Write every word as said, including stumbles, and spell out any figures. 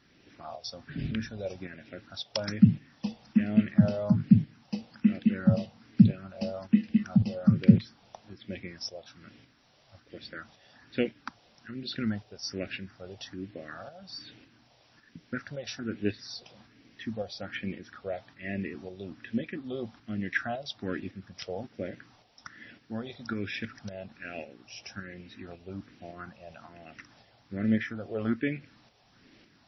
Also, make sure that again. If I press play, down arrow, up arrow, down arrow, up arrow, there's it's making a selection, of course, there. So I'm just going to make the selection for the two bars. We have to make sure that this two bar section is correct and it will loop. To make it loop on your transport, you can control click, or you can go shift command L, which turns your loop on and off. We want to make sure that we're looping.